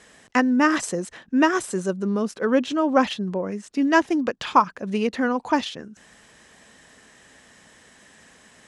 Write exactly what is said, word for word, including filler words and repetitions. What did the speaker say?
And masses, masses of the most original Russian boys do nothing but talk of the eternal questions.